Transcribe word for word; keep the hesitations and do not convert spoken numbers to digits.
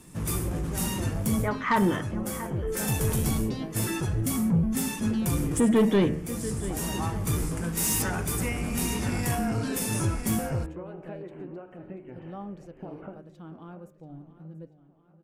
要看嘛，要看嘛。对对对，对对对。Long disappeared by the time I was born in the mid